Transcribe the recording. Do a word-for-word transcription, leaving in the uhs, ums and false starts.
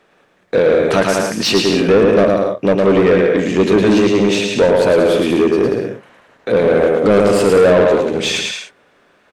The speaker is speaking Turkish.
e, taksitli şekilde Na Napoli'ye ücret ödeyecekmiş, bonservis ücreti. E, Galatasaray'a aldırmış.